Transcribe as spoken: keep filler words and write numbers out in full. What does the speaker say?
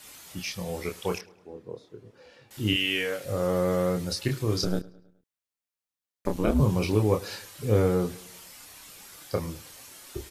фактичного вже точкового досвіду. І е, наскільки ви взагалі проблемою, можливо, е, там